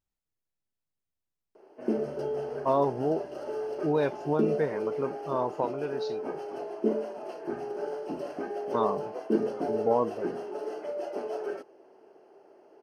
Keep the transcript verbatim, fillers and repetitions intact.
आ, वो वो F one पे है, मतलब फॉर्मूला रेसिंग पे। हाँ, बहुत बढ़िया।